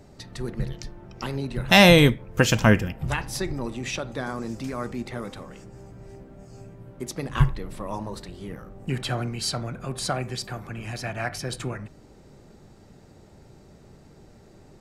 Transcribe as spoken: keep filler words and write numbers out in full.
to, to admit it. I need your help. Hey, Prishant, how are you doing? That signal you shut down in D R B territory. It's been active for almost a year. You're telling me someone outside this company has had access to our...